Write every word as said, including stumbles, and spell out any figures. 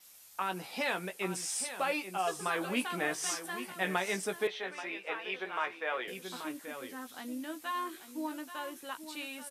on him in spite of my weakness and my insufficiency and even my failures. Even my failures. I could have another one of those latches.